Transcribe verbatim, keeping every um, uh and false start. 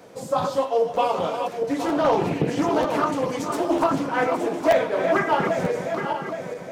Sasha Obama. Did you know the human council is two hundred items a day that we're not